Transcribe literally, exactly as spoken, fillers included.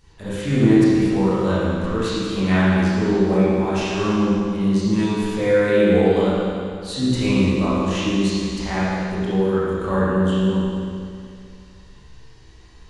At a few minutes before eleven, Percy came out of his little whitewashed room in his new Ferraiuola soutane and buckle shoes and tapped at the door of the cardinal's room.